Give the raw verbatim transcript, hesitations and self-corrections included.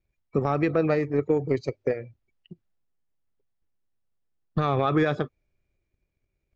तो वहां भी अपन भाई तेरे को भेज सकते हैं। हाँ वहां भी जा सकते।